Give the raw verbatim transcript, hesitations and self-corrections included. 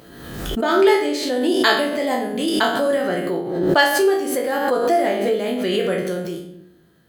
బంగ్లాదేశ్లోని అగర్తలా నుండి అఖౌరా వరకు పశ్చిమ దిశగా కొత్త రైల్వే లైన్ వేయబడుతోంది.